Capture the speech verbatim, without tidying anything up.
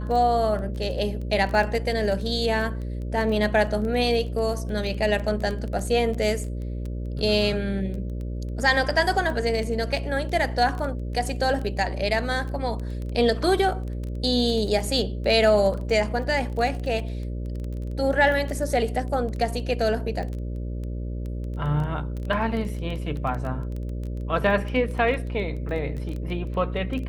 porque es, era parte de tecnología, también aparatos médicos, no había que hablar con tantos pacientes. Eh, o sea, no tanto con los pacientes, sino que no interactuabas con casi todo el hospital. Era más como en lo tuyo y, y así. Pero te das cuenta después que tú realmente socialistas con casi que todo el hospital. Ah, dale, sí, sí pasa. O sea, es que, ¿sabes qué? Breve, si, si hipotéticamente